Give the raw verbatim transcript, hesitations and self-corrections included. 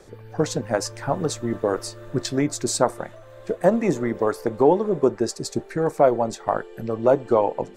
a person has countless rebirths, which leads to suffering. To end these rebirths, the goal of a Buddhist is to purify one's heart and to let go of